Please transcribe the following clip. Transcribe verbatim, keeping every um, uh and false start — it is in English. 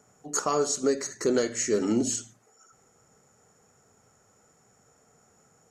cosmic connections